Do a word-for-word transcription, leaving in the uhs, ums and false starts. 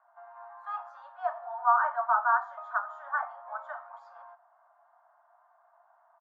所以即便国王爱德华八世尝试和英国政府协